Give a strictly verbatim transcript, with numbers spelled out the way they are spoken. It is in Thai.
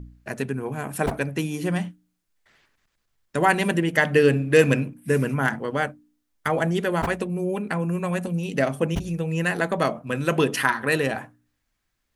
อาจจะเป็นแบบว่าสลับกันตีใช่ไหมแต่ว่าอันนี้มันจะมีการเดินเดินเหมือนเดินเหมือนหมากแบบว่าเอาอันนี้ไปวางไว้ตรงนู้นเอานู้นวางไว้ตรงนี้เดี๋ยวคนนี้ยิงตรงนี้นะแล้วก็แบบเหมือนระเบิดฉากได้เลยอะ